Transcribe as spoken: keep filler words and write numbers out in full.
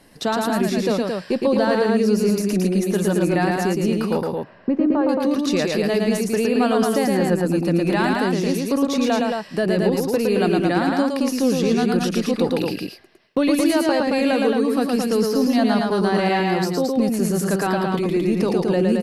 Časna rešitev je poudaril nizozemski minister za migracije Dijkhoff. Medtem pa je Turčija, ki naj bi sprejemala vse nezakonite migrante, že sporočila, da ne bo sprejela migrantov, ki so že na grških otokih. Policija pa je prijela goljufa, ki sta osumljena ponarejanja vstopnic za skakalno prireditev v Planini